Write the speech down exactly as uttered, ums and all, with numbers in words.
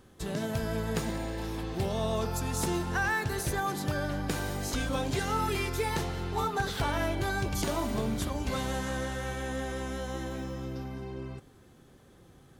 我最心爱的小镇，希望有一天我们还能旧梦重温。